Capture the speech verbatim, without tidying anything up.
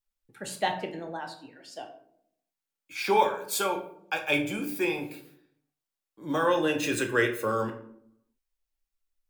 perspective in the last year or so? Sure. So I, I do think Merrill Lynch is a great firm.